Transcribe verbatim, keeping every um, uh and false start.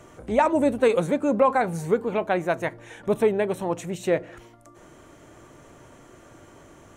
Ja mówię tutaj o zwykłych blokach, w zwykłych lokalizacjach, bo co innego są oczywiście